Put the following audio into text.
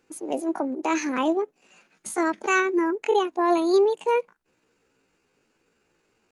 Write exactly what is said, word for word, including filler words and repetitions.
isso mesmo, com muita raiva, só pra não criar polêmica.